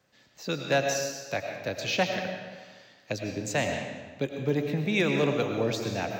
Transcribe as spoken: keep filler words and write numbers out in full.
So that's that, that's a sheker, as we've been saying. But but it can be a little bit worse than that